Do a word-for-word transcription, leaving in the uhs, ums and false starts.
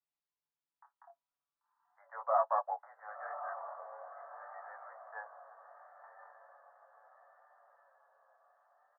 Ìjọba àpapọ̀ kéde ọjọ́ ìṣẹ́gun fún ìsinmi lẹ́nu iṣẹ́.